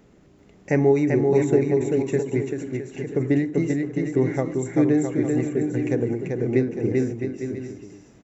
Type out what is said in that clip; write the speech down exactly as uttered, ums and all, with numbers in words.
M O E will also include teachers with capabilities to help students with different academic abilities.